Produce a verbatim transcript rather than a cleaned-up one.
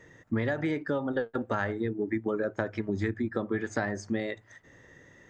मेरा भी एक मतलब भाई है, वो भी बोल रहा था कि मुझे भी कंप्यूटर साइंस में